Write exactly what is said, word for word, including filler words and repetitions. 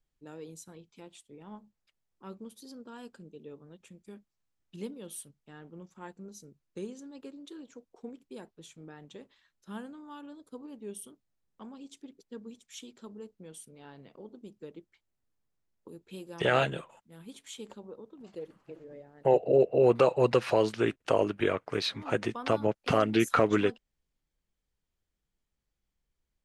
ve insan ihtiyaç duyuyor ama agnostizm daha yakın geliyor bana çünkü bilemiyorsun yani bunun farkındasın. Deizme gelince de çok komik bir yaklaşım bence. Tanrı'nın varlığını kabul ediyorsun ama hiçbir kitabı hiçbir şeyi kabul etmiyorsun yani. O da bir garip. O peygamber Yani ya hiçbir şey kabul o da bir garip geliyor yani. o, o, o da o da fazla iddialı bir yaklaşım. Ama Hadi bana tamam en Tanrı'yı kabul et. saçma